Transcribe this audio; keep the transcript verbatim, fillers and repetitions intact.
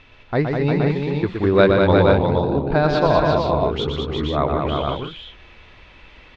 I think if we let him alone, we'll pass off for some few hours.